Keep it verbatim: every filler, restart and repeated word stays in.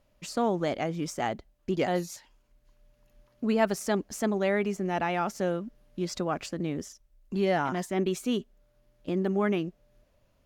soul lit, as you said, because yes. we have a sim- similarities in that I also used to watch the news. Yeah. M S N B C in the morning.